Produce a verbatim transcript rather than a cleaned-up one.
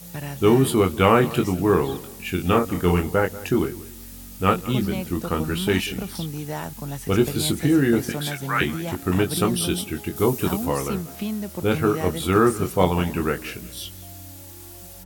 Those who have died to the world should not be going back to it, not even through conversations. But if the superior thinks it right to permit some sister to go to the parlor, let her observe the following directions.